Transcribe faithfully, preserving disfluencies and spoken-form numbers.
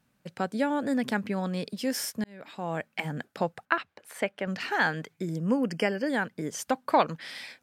på att jag, Nina Campioni, just nu har en pop-up second hand i Modgallerian i Stockholm.